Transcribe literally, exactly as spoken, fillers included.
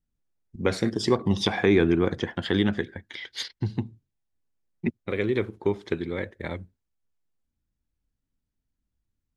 بس انت سيبك من الصحية دلوقتي، احنا خلينا في الأكل. احنا خلينا في الكفتة دلوقتي يا عم.